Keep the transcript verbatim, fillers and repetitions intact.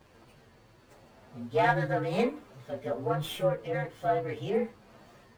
and gather them in. So I've got one short errant fiber here.